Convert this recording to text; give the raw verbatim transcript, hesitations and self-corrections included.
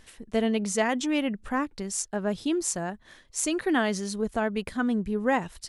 that an exaggerated practice of ahimsa synchronizes with our becoming bereft